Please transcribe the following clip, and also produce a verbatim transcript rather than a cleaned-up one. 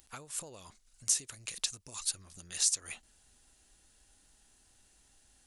I will follow and see if I can get to the bottom of the mystery.